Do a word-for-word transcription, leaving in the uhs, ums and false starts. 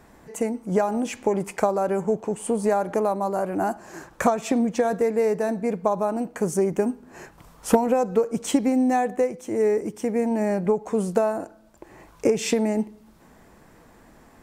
Yanlış politikaları, hukuksuz yargılamalarına karşı mücadele eden bir babanın kızıydım. Sonra iki binlerde, iki bin dokuzda eşimin